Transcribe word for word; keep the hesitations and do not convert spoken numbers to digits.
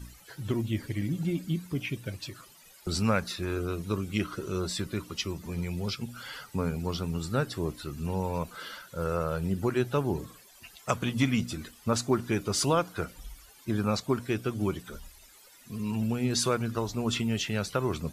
других религий и почитать их? Знать других святых почему мы не можем. Мы можем знать, вот, но э, не более того. Определитель, насколько это сладко или насколько это горько, мы с вами должны очень-очень осторожно